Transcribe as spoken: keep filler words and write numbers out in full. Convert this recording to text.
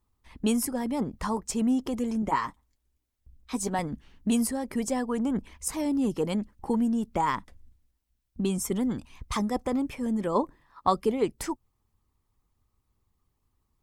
민수가 하면 더욱 재미있게 들린다. 하지만 민수와 교제하고 있는 서연이에게는 고민이 있다. 민수는 반갑다는 표현으로 어깨를 툭